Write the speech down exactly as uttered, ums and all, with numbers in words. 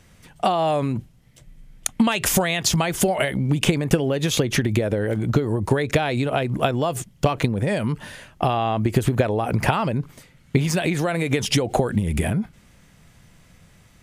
Um, Mike France, my for, we came into the legislature together. A good, great guy. You know, I I love talking with him uh, because we've got a lot in common. He's not. He's running against Joe Courtney again.